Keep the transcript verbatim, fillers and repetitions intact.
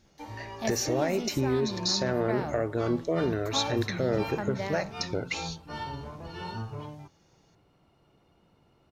The slide used seven argon burners and curved reflectors.